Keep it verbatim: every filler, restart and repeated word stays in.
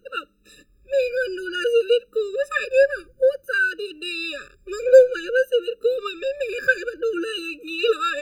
แบบมีเงินดูแลชีวิตกูผู้ชายที่แบบพูดจาดีๆอ่ะมึงรู้ไหมว่าชีวิตกูมันไม่มีใครมาดูแลอย่างนี้เลย